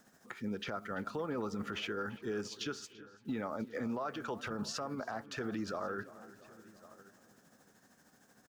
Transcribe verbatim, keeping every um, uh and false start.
in the chapter on colonialism for sure, is just, you know, in, in logical terms, some activities are